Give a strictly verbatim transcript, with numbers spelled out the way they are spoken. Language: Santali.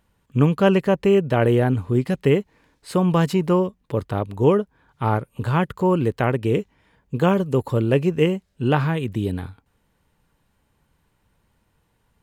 ᱱᱚᱝᱠᱟ ᱞᱮᱠᱟᱛᱮ ᱫᱟᱲᱮᱭᱟᱱ ᱦᱩᱭ ᱠᱟᱛᱮ ᱥᱚᱢᱵᱷᱟᱡᱤ ᱫᱚ ᱯᱨᱚᱛᱟᱯᱜᱚᱲ ᱟᱨ ᱜᱷᱟᱴ ᱠᱚ ᱞᱮᱛᱟᱲ ᱜᱮ ᱜᱟᱲ ᱫᱚᱠᱷᱚᱞ ᱞᱟᱹᱜᱤᱫ ᱮ ᱞᱟᱦᱟ ᱤᱫᱤᱭᱮᱱᱟ ᱾